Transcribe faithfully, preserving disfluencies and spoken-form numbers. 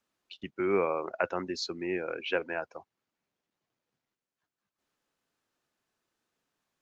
qui peut euh, atteindre des sommets euh, jamais atteints.